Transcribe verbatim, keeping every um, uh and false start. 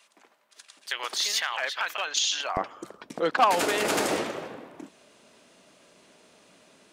结果恰好判断师啊！我靠呗。